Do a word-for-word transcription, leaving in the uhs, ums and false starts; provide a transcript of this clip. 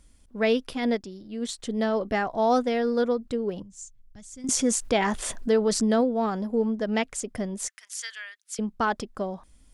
Ray Kennedy used to know about all their little doings, but since his death, there was no one whom the Mexicans considered simpatico.